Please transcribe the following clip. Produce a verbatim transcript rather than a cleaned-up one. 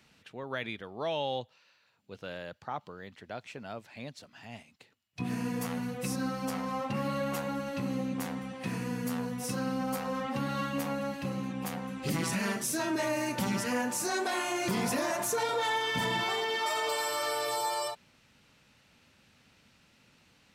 We're ready to roll with a proper introduction of Handsome Hank. Handsome Hank, Handsome Hank. He's Handsome Hank, he's Handsome Hank, he's Handsome Hank.